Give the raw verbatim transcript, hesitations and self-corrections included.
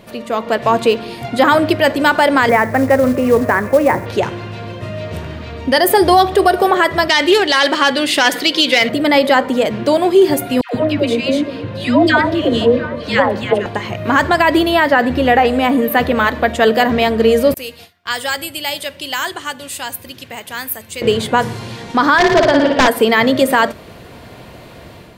चौक पर पहुंचे, जहां उनकी प्रतिमा पर माल्यार्पण कर उनके योगदान को याद किया। दरअसल दो अक्टूबर को महात्मा गांधी और लाल बहादुर शास्त्री की जयंती मनाई जाती है। दोनों ही हस्तियों को उनके विशेष योगदान के लिए याद किया जाता है। महात्मा गांधी ने आजादी की लड़ाई में अहिंसा के मार्ग पर चलकर हमें अंग्रेजों से आजादी दिलाई, जबकि लाल बहादुर शास्त्री की पहचान सच्चे देशभक्त महान स्वतंत्रता सेनानी के साथ